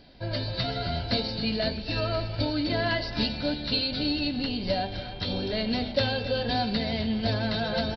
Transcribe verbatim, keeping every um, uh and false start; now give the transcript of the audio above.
Έστειλα δυο πουλιά στην κοκκινή μιλιά που λένε τα γραμμένα.